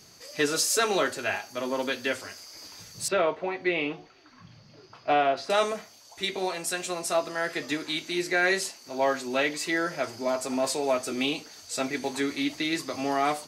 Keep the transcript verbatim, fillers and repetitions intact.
His is similar to that, but a little bit different. So, point being, uh, some people in Central and South America do eat these guys. The large legs here have lots of muscle, lots of meat. Some people do eat these, but more often